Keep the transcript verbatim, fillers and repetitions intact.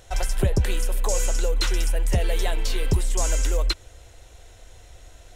I spread peace, of course I blow trees and tell a young chick who's trying to blow